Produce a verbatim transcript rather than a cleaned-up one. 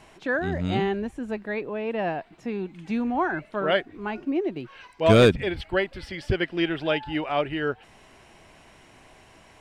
Mm-hmm. And this is a great way to, to do more for right. my community. Well, Good. It, it's great to see civic leaders like you out here